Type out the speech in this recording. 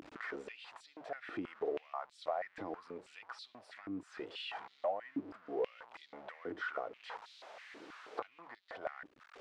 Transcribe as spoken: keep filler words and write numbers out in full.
sechzehnter Februar zweitausendsechsundzwanzig, neun Uhr in Deutschland. Angeklagt.